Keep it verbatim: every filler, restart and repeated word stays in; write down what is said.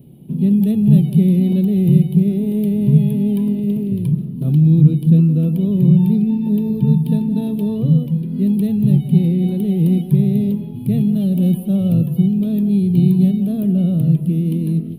ಎಂದೆನ್ನ ಕೇಳಲೇಕೆ ನಮ್ಮೂರು ಚಂದವೋ ನಿಮ್ಮೂರು ಚಂದವೋ ಎಂದೆನ್ನ ಕೇಳಲೇಕೆ ಕೆನ್ನರಸ ಸುಮ್ಮನಿರಿ ಎಂದಳಾಕೆ